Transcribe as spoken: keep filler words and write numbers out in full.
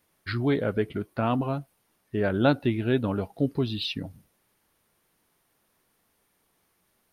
jouer avec le timbre et à l'intégrer dans leur composition.